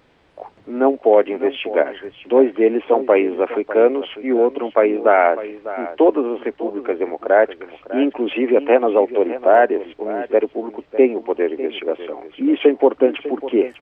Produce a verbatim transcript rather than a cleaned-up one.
não pode investigar. Dois deles são países africanos e o outro um país da Ásia. Em todas as repúblicas democráticas, e inclusive até nas autoritárias, o Ministério Público tem o poder de investigação. E isso é importante por quê?